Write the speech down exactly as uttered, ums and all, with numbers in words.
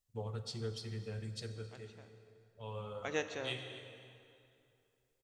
बहुत अच्छी web series है रीचर करके। अच्छा और अच्छा अच्छा। एक